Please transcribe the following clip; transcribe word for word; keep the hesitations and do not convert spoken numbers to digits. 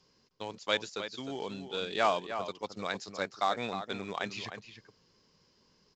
noch ein zweites dazu und äh, ja, aber du kannst ja trotzdem nur eins zur Zeit tragen und wenn du nur ein T-Shirt